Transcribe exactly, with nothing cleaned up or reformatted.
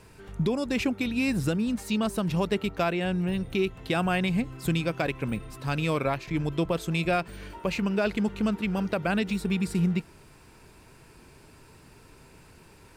दोनों देशों के लिए जमीन सीमा समझौते के कार्यान्वयन के क्या मायने हैं, सुनिएगा कार्यक्रम में। स्थानीय और राष्ट्रीय मुद्दों पर सुनिएगा पश्चिम बंगाल की मुख्यमंत्री ममता बनर्जी से बीबीसी हिंदी